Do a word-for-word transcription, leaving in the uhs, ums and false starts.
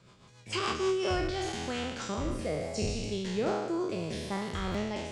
Top three or just plain concepts to keeping your food in a sunny island like